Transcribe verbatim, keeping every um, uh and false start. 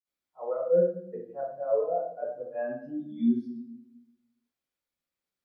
However, the Cappella at Paventi used